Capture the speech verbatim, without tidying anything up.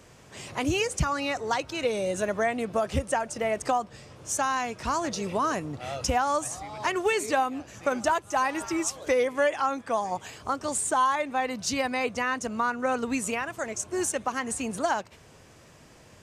And he is telling it like it is in a brand new book. It's out today. It's called Psychology One, Tales and Wisdom from Duck Dynasty's favorite uncle. Uncle Cy invited G M A down to Monroe, Louisiana for an exclusive behind-the-scenes look